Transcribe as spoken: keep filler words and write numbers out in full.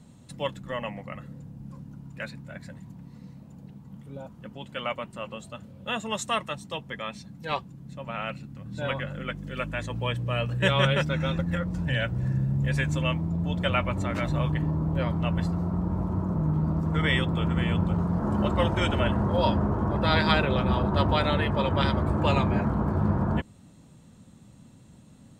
Sport Chrono mukana, käsittääkseni. Kyllä. Ja putken läpät saa tosta. No, sulla on start and stoppi kanssa. Joo. Se on vähän ärsyttävä. Sullakin yllä, yllättäen se on pois päältä. Joo, ei sitä kannata. ja, ja sit sulla on putken läpät saa kanssa auki. Joo. Napista. Hyviä juttuja, hyviä juttuja. Ootko ollut tyytyväinen? Oo. On tää ihan erilainen auto. Tää painaa niin paljon vähemmän kuin Panamera.